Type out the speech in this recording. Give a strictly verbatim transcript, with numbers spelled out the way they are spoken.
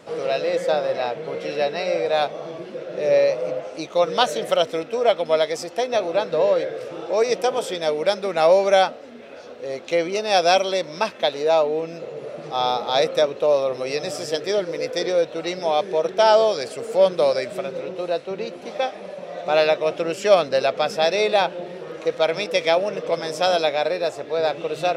Naturaleza de la Cuchilla Negra eh, y, y con más infraestructura como la que se está inaugurando hoy. Hoy estamos inaugurando una obra eh, que viene a darle más calidad aún a, a este autódromo, y en ese sentido el Ministerio de Turismo ha aportado de su fondo de infraestructura turística para la construcción de la pasarela que permite que aún comenzada la carrera se pueda cruzar